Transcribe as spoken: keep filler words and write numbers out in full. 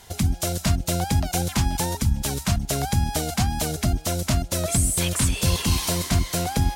Sexy.